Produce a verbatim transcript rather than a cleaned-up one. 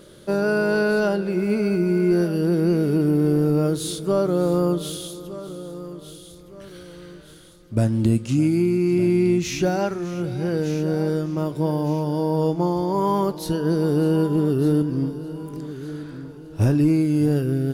علي اصغر است، بندگی شرح مقامات علی